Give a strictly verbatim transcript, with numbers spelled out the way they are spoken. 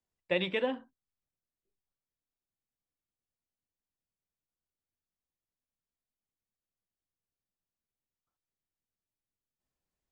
تاني كده.